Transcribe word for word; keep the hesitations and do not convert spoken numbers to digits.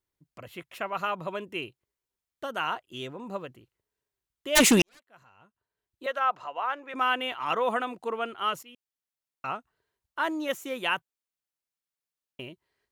प्रशिक्षवः भवन्ति तदा एवं भवति। तेषु एकः यदा भवान् विमाने आरोहणं कुर्वन् आसीत् तदा अन्यस्य यात्रिकस्य